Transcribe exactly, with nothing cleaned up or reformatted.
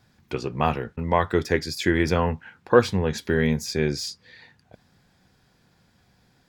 does it matter? And Marco takes us through his own personal experiences